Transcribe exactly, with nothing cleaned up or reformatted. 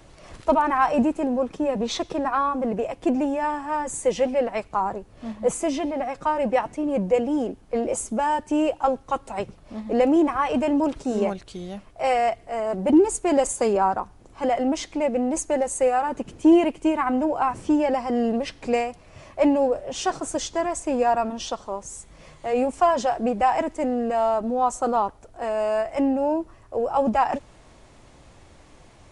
طبعا عائدتي الملكية بشكل عام اللي بيأكد لي إياها السجل العقاري. السجل العقاري بيعطيني الدليل الإثباتي القطعي لمين عائد الملكية. الملكية. آآ آآ بالنسبة للسيارة، هلا المشكلة بالنسبة للسيارات كتير كتير عم نوقع فيها لهالمشكلة، إنه شخص اشترى سيارة من شخص يفاجأ بدائرة المواصلات إنه أو دائرة